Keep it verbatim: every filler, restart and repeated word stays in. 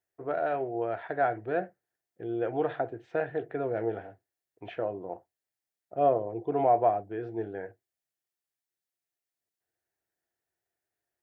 بقى وحاجة عاجباه، الأمور هتتسهّل كده ويعملها إن شاء الله. آه، ونكونوا مع بعض بإذن الله.